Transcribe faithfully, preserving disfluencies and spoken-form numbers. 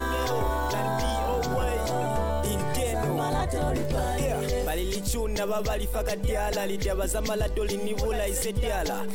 balilichuna babalifa kadyala lidyabazamala toliniwula isedyala